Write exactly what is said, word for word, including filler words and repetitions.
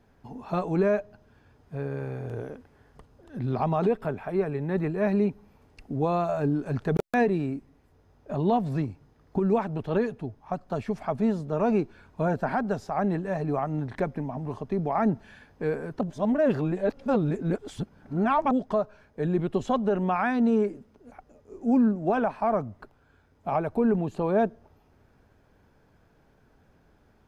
هؤلاء العمالقة الحقيقة للنادي الأهلي، والتباري اللفظي كل واحد بطريقته. حتى شوف حفيظ دراجي وهو يتحدث عن الأهلي وعن الكابتن محمود الخطيب وعن طب صمريغ النعوقة اللي بتصدر معاني قول ولا حرج على كل مستويات